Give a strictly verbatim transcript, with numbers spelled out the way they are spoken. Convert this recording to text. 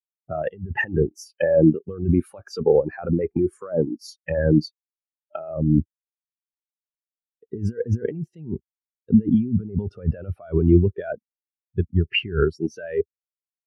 uh, independence and learn to be flexible and how to make new friends. And um, is there is there anything that you've been able to identify when you look at the, your peers and say,